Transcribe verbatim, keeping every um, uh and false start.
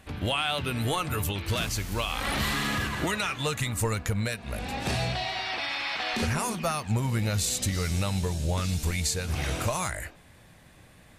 Wild and wonderful classic rock. We're not looking for a commitment. But how about moving us to your number one preset in your car?